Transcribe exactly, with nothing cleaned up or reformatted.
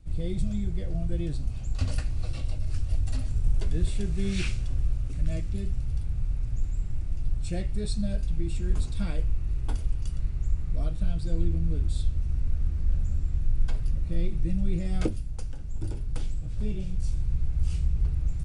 Occasionally you get one that isn't. This should be connected. Check this nut to be sure it's tight. A lot of times they'll leave them loose. Okay, then we have a fittings